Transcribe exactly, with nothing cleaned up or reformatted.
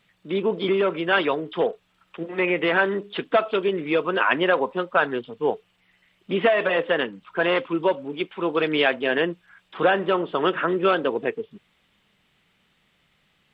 미국 인력이나 영토, 동맹에 대한 즉각적인 위협은 아니라고 평가하면서도 미사일 발사는 북한의 불법 무기 프로그램이 야기하는 불안정성을 강조한다고 밝혔습니다.